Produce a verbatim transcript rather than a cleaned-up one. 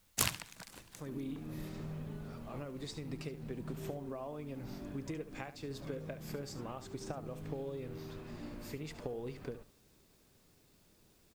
We, I know we just needed to keep a bit of good form rolling, and we did at patches, but that first and last we started off poorly and finished poorly. But